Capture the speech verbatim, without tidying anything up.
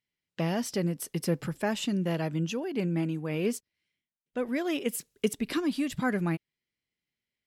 best. And it's it's a profession that I've enjoyed in many ways. But really, it's it's become a huge part of my